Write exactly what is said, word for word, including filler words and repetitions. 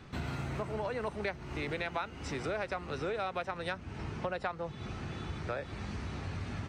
nó không lỗi nhưng nó không đẹp thì bên em bán chỉ dưới hai trăm, ở dưới ba trăm thôi nhá, hơn hai trăm thôi đấy.